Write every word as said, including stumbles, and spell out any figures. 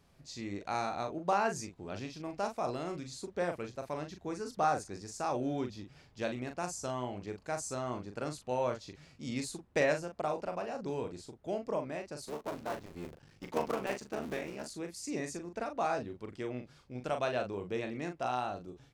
de, a, a, o básico. A gente não está falando de supérfluo, a gente está falando de coisas básicas, de saúde, de alimentação, de educação, de transporte, e isso pesa para o trabalhador, isso compromete a sua qualidade de vida e compromete também a sua eficiência no trabalho, porque um, um trabalhador bem alimentado,